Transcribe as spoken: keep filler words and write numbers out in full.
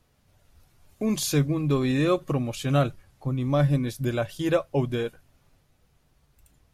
Un segundo video promocional con imágenes de la gira "Out There!